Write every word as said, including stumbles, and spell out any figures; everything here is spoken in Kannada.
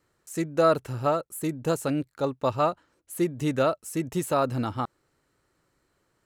ಸಿದ್ಧಾರ್ಥಃ ಸಿದ್ಧಸಂಕಲ್ಪಃ ಸಿದ್ಧಿದ ಸಿದ್ಧಿಸಾಧನಃ।